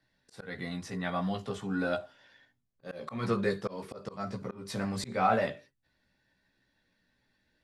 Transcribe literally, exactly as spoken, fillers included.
professore che insegnava molto sul, eh, come ti ho detto, ho fatto canto e produzione musicale